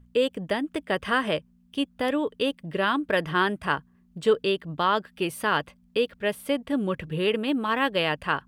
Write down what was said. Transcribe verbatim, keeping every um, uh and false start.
एक दंतकथा है कि तरु एक ग्राम प्रधान था जो एक बाघ के साथ एक प्रसिद्ध मुठभेड़ में मारा गया था।